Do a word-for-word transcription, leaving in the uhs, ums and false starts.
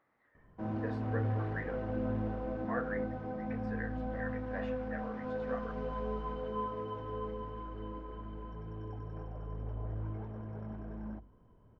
Desperate for freedom, Marguerite reconsiders, but her confession never reaches Robert.